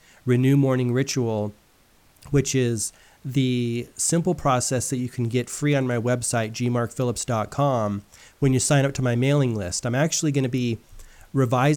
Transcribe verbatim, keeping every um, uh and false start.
Renew Morning Ritual, which is the simple process that you can get free on my website, g mark phillips dot com, when you sign up to my mailing list. I'm actually going to be revising